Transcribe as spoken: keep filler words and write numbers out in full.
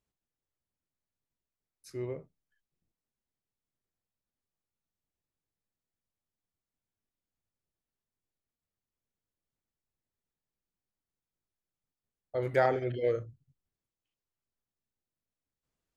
Desculpa. ارجع لي للغايه.